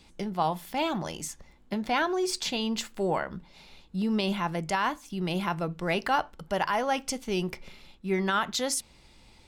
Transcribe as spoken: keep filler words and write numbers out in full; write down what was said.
involve families, and families change form. You may have a death, you may have a breakup, but I like to think you're not just